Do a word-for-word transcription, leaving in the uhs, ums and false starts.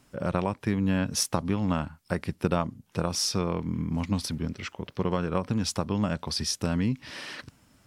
relatívne stabilné, aj keď teda teraz možno si budem trošku odporovať, relatívne stabilné ekosystémy,